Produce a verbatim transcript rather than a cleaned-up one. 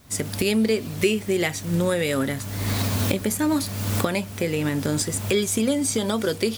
septiembre desde las nueve horas. Empezamos con este lema entonces: el silencio no protege,